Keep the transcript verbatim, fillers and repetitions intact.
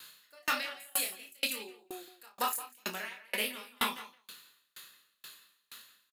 ก็ทำให้เสียงที่จะอยู่กับวัคซีนเข็มแรกได้น้อย